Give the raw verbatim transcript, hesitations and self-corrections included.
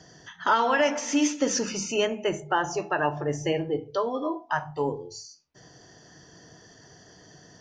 Ahora existe suficiente espacio para ofrecer de todo a todos.